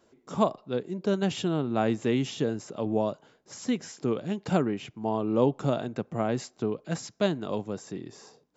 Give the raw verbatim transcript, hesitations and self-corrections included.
called the Internationalizations Award, seeks to encourage more local enterprise to expand overseas.